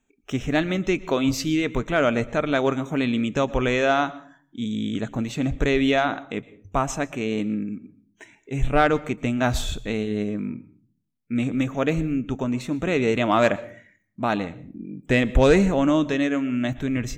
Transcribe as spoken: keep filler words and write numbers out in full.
que generalmente coincide, pues claro, al estar la Working Holiday limitado por la edad y las condiciones previas, eh, pasa que en, es raro que tengas eh, me, mejores en tu condición previa. Diríamos, a ver, vale, te, podés o no tener un estudio universitario